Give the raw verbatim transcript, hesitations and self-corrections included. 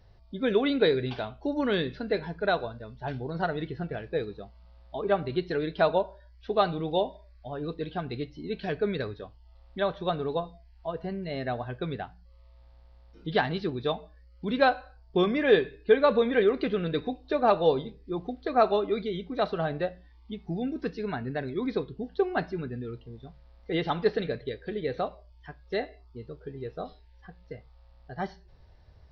이걸 노린 거예요. 그러니까 구분을 선택할 거라고 잘 모르는 사람이 이렇게 선택할 거예요. 그죠? 어, 이러면 되겠지라고 이렇게 하고 추가 누르고 어, 이것도 이렇게 하면 되겠지 이렇게 할 겁니다. 그죠? 이라고 추가 누르고 어, 됐네 라고 할 겁니다. 이게 아니죠. 그죠? 우리가 범위를 결과 범위를 이렇게 줬는데 국적하고 이, 요 국적하고 여기에 입구자수를 하는데 이 구분부터 찍으면 안 된다는 거예요. 여기서부터 국적만 찍으면 된다. 이렇게. 그죠? 그러니까 얘 잘못됐으니까 어떻게 해요? 클릭해서 삭제, 얘도 클릭해서 삭제. 자, 다시